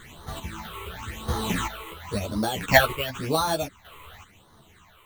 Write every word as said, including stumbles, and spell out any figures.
Welcome back to Calvin Campus Live.